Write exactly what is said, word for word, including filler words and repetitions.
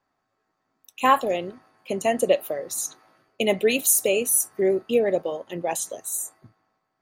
Catherine, contented at first, in a brief space grew irritable and restless.